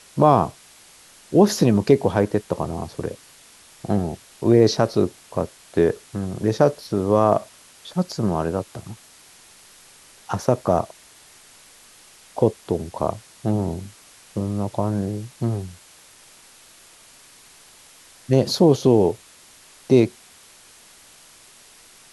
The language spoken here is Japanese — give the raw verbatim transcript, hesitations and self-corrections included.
まあ、オフィスにも結構履いてったかな、それ。うん。上シャツ買って、うん。で、シャツは、シャツもあれだったな。朝か、コットンか。うん。そんな感じ。うん。ね、そうそう。で、